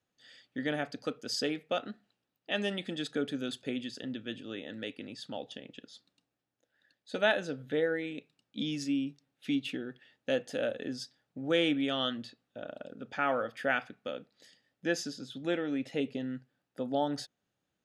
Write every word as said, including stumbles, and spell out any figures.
You're going to have to click the Save button, and then you can just go to those pages individually and make any small changes. So that is a very easy feature that uh, is way beyond uh, the power of TrafficBug. This is, is literally taken the long